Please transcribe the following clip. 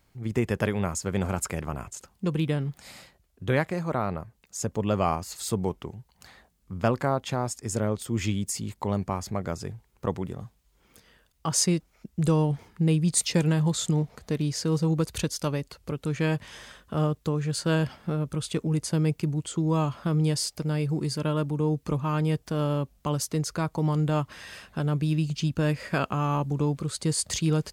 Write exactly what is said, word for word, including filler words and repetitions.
Vítejte tady u nás ve Vinohradské dvanáct. Dobrý den. Do jakého rána se podle vás v sobotu velká část Izraelců žijících kolem pásma Gazy probudila? Asi do nejvíc černého snu, který si lze vůbec představit, protože to, že se prostě ulicemi kibuců a měst na jihu Izraele budou prohánět palestinská komanda na bílých džípech a budou prostě střílet